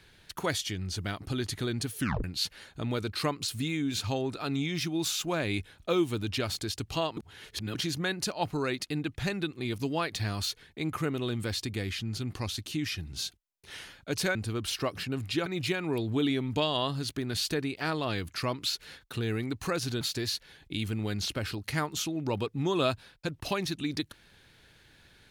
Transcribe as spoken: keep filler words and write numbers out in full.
questions about political interference and whether Trump's views hold unusual sway over the Justice Department, which is meant to operate independently of the White House in criminal investigations and prosecutions. Attorney of obstruction of Attorney General William Barr has been a steady ally of Trump's, clearing the president's, even when special counsel Robert Mueller had pointedly declared